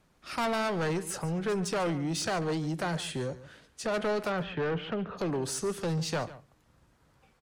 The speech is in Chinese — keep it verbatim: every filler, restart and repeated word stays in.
哈拉维曾任教于夏威夷大学、加州大学圣克鲁斯分校。